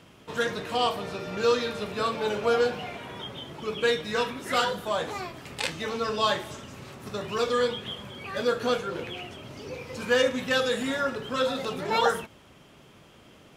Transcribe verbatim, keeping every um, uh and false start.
Drape the coffins of millions of young men and women who have made the ultimate sacrifice and given their life for their brethren and their countrymen. Today we gather here in the presence of the glory of